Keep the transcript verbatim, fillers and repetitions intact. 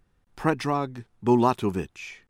Predrag Bulatović.